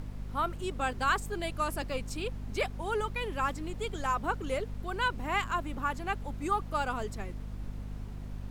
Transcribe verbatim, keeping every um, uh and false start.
हम ई बर्दाश्त नहि कऽ सकैत छी जे ओ लोकनि राजनीतिक लाभक लेल कोना भय आ विभाजनक उपयोग कऽ रहल छथि।